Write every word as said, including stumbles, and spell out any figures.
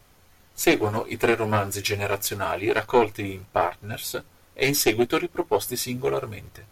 Seguono i tre romanzi generazionali raccolti in Partners e in seguito riproposti singolarmente.